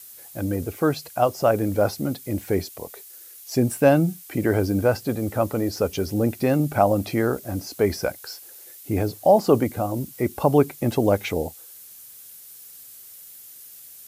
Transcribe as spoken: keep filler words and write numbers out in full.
and made the first outside investment in Facebook. Since then, Peter has invested in companies such as LinkedIn, Palantir, and SpaceX. He has also become a public intellectual